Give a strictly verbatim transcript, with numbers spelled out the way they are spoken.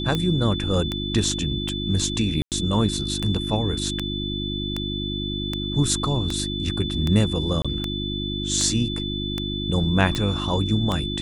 Have you not heard distant, mysterious noises in the forest, whose cause you could never learn, seek, no matter how you might?